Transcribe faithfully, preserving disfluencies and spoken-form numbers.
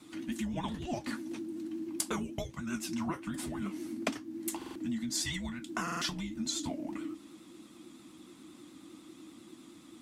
If you want to look, I will open its directory for you, and you can see what it actually installed.